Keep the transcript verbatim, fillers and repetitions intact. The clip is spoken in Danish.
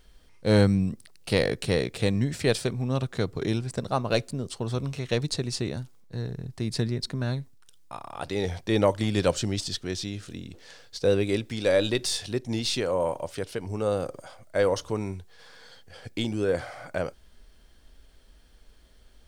Øhm, kan, kan, kan en ny Fiat fem hundrede, der kører på el, hvis den rammer rigtig ned, tror du så, den kan revitalisere øh, det italienske mærke? Ah, det, det er nok lige lidt optimistisk, vil jeg sige, fordi stadigvæk elbiler er lidt, lidt niche, og, og Fiat fem hundrede er jo også kun en ud af, af